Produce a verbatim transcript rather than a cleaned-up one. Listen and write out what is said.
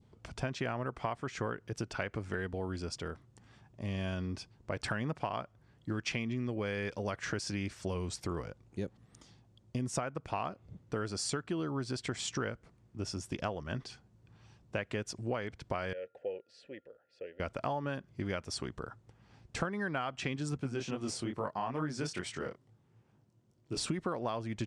Potentiometer, P O for short, it's a type of variable resistor. And by turning the pot, you're changing the way electricity flows through it. Yep. Inside the pot, there is a circular resistor strip. This is the element that gets wiped by a, quote, sweeper. So you've got the element, you've got the sweeper. Turning your knob changes the position of the sweeper on the resistor strip. The sweeper allows you to